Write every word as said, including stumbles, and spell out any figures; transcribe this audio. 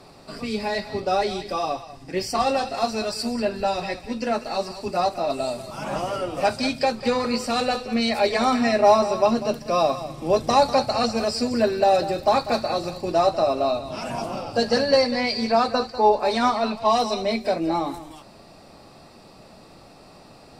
भी है खुदाई का, रिसालत अज रसूल अल्लाह है, कुदरत अज खुदा ताला। हकीकत जो रिसालत में अया है राज वहदत का, वो ताकत अज रसूल अल्लाह जो ताकत अज खुदा ताला। तजल्ले ने इरादत को अया अल्फाज में करना,